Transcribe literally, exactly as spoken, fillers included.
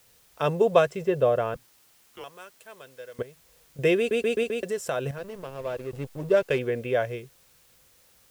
अंबुबाची जे दौरान कामाख्या मंदिर में देवी जे सालियाने माहिवारीअ जी पूॼा कई वेंदी आहे।